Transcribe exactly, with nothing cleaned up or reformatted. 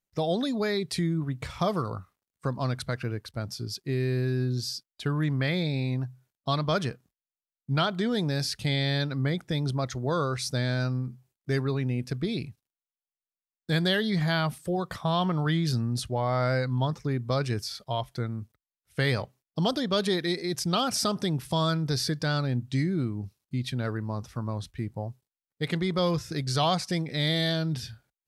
The only way to recover from unexpected expenses is to remain on a budget. Not doing this can make things much worse than they really need to be. And there you have four common reasons why monthly budgets often fail. A monthly budget, it's not something fun to sit down and do each and every month for most people. It can be both exhausting and